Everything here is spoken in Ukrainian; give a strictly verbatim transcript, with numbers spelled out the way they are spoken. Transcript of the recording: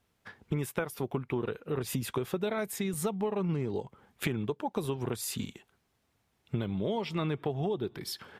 Міністерство культури Російської Федерації заборонило фільм до показу в Росії. Не можна не погодитись,